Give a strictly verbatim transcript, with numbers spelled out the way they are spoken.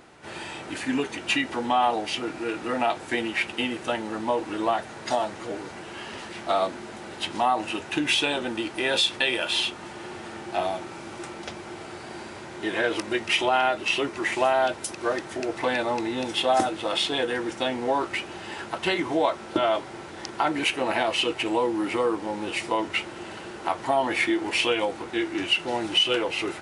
If you look at cheaper models, they're not finished anything remotely like the Concorde. Uh, it's models of two seventy S S. Uh, it has a big slide, a super slide, great floor plan on the inside. As I said, everything works. I tell you what, uh, I'm just going to have such a low reserve on this, folks. I promise you it will sell. It, it's going to sell. So if